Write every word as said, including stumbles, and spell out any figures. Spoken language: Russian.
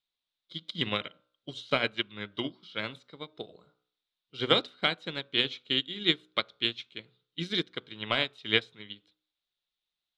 Кикимора – усадебный дух женского пола. Живет в хате на печке или в подпечке, изредка принимает телесный вид.